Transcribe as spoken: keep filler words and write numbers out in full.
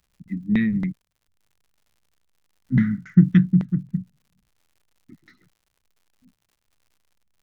ازاي؟